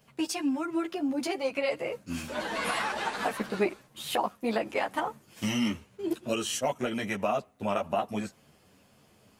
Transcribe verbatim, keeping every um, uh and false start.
पीछे मुड़ मुड़ के मुझे देख रहे थे और फिर तुम्हें शौक भी लग गया था। हम्म और उस शौक लगने के बाद तुम्हारा बाप मुझे